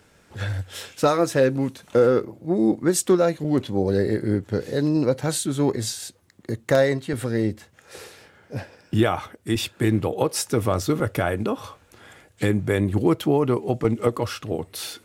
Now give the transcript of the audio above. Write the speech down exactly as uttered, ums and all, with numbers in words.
Sag uns, Helmut, äh, wo willst du like gut worden in Öpe? Und was hast du so, ist kein verrät? Ja, ich bin der Otzte, war so kein doch. Und bin gut wurde auf ein Öckerstrot.